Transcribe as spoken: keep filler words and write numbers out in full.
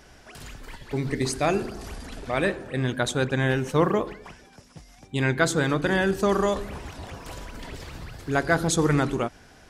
un cristal, ¿vale? En el caso de tener el zorro. Y en el caso de no tener el zorro, la caja sobrenatural.